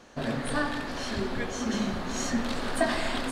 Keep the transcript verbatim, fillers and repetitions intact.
사, 시, 시, 시작.